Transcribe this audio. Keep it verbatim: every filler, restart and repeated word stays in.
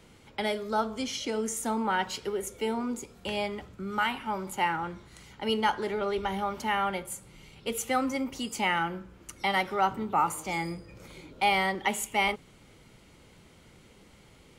And I love this show so much. It was filmed in my hometown. I mean, not literally my hometown. It's, it's filmed in P-Town, and I grew up in Boston. And I spent